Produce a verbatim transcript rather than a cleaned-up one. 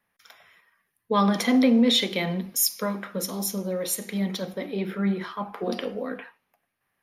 While attending Michigan, Sproat was also the recipient of the Avery Hopwood Award.